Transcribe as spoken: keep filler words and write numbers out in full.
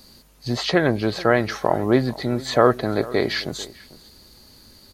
These challenges range from visiting certain locations